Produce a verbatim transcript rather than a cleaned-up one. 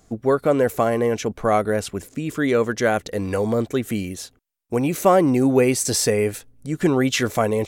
work on their financial progress with fee-free overdraft and no monthly fees. When you find new ways to save, you can reach your financial